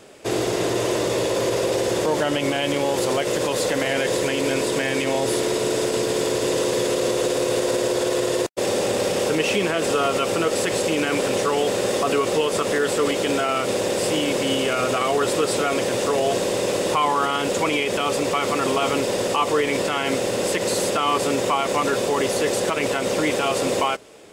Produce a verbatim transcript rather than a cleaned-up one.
Programming manuals, electrical schematics, maintenance manuals. The machine has uh, the Fanuc sixteen M control. I'll do a close-up here so we can uh, see the, uh, the hours listed on the control. Power on, twenty-eight thousand five hundred eleven. Operating time, six thousand five hundred forty-six. Cutting time, three thousand five hundred.